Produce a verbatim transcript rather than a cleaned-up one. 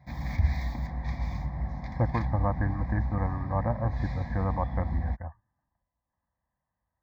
S'ha conservat ell mateix durant una hora en situació de mort cardíaca.